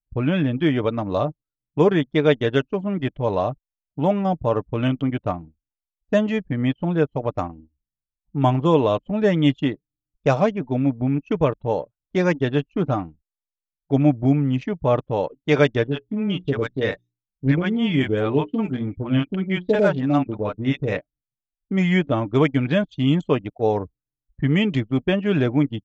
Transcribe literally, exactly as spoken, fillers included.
폴린 린도 유반남라 로리케가 계절 조성기 토라 롱나 바로 폴린 동규당 센주 비미 송례 소바당 망조라 송례니치 야하기 고무 붐추 바르토 깨가 계절 주당 고무 붐니슈 바르토 깨가 계절 중니 제버체 일반이 유베 로송그린 폴린 동규 세가 지난도가 니테 미유당 그바 겸전 시인 소지고 비민 직도 벤주 레군기